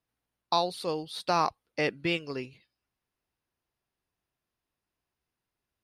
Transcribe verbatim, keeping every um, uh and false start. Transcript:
Also stop at Bingley.